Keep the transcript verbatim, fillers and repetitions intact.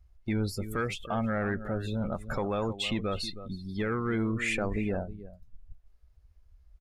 He was the he first was the honorary president of Kollel Chiba Yerushalayim.